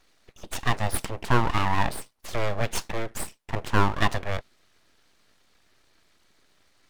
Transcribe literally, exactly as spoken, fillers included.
Each other's control errors through which groups control other groups.